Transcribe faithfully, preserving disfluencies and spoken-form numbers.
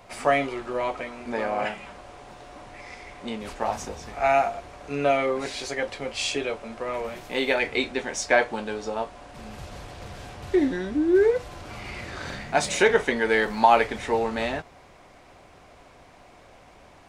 Frames are dropping. They uh, are. Need a new processor. Uh, no, it's just I got too much shit open, probably. Yeah, you got like eight different Skype windows up. That's Triggerfinger there, modded controller, man.